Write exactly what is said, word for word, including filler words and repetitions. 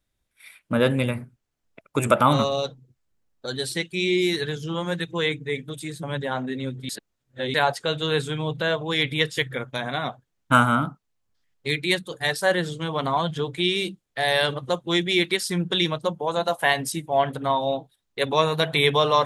मदद मिले। कुछ बताओ ना। अ, तो जैसे कि रिज्यूमे में देखो एक एक दो चीज हमें ध्यान देनी होती है। जैसे आजकल जो रिज्यूमे होता है वो एटीएस चेक करता है ना। हाँ हाँ। एटीएस तो ऐसा रिज्यूमे बनाओ जो कि अ, मतलब कोई भी एटीएस सिंपली मतलब बहुत ज्यादा फैंसी फॉन्ट ना हो, या बहुत ज्यादा टेबल और